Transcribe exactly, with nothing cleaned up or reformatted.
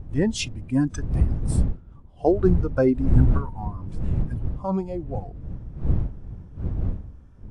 Then she began to dance, holding the baby in her arms and humming a waltz.